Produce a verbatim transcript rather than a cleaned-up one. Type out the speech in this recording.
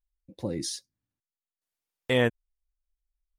place. And